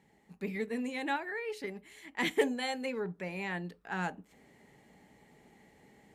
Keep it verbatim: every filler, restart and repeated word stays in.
bigger than the inauguration. And then they were banned. Uh,